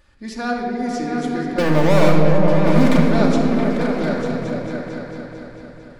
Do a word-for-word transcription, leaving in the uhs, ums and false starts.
He's had it easy, it's been playing along, and he can match, he can match.